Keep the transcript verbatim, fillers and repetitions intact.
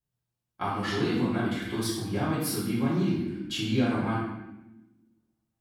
А можливо, навіть хтось уявить собі ваніль чи її аромат.